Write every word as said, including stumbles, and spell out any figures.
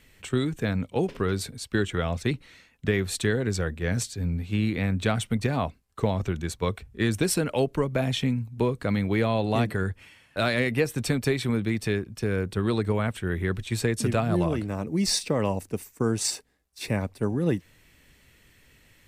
Truth and Oprah's Spirituality. Dave Sterrett is our guest, and he and Josh McDowell co-authored this book. Is this an Oprah-bashing book? I mean, we all like her. I guess the temptation would be to, to, to really go after her here, but you say it's a dialogue. Really not. We start off the first chapter really